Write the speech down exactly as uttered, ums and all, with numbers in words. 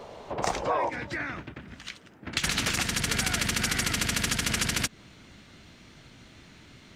Tango down!